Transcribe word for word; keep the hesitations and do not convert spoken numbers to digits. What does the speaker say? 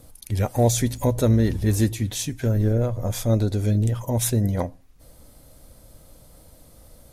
Il a ensuite entamé les études supérieures afin de devenir enseignant.